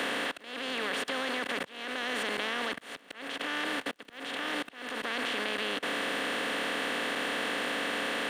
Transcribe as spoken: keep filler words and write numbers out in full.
maybe you were still in your pajamas and now it's brunch time. It's brunch time. Time for brunch. You maybe